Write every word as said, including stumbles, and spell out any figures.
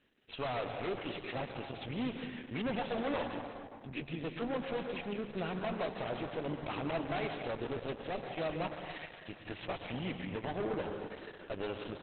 Es war wirklich klasse. Das ist wie, wie eine Woche Urlaub. Die, diese fünfundvierzig Minuten Hammam-Massage von einem Hammam-Meister, der das seit zwanzig Jahren macht, das war wie, wie eine Woche Urlaub. Also das ist